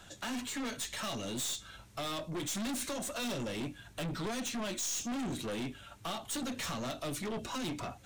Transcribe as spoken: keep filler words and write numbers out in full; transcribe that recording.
accurate colours uh, which lift off early and graduate smoothly up to the colour of your paper.